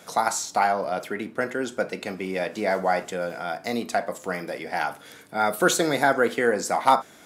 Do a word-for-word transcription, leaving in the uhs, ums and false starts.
class style uh, three D printers, but they can be uh, D I Y to uh, any type of frame that you have. Uh, first thing we have right here is the hop.